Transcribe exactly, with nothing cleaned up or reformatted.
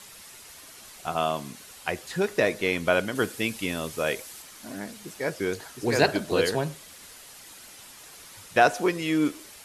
Um, I took that game, but I remember thinking, I was like, all right, this guy's good. This was guy's that the Blitz player. one? That's when you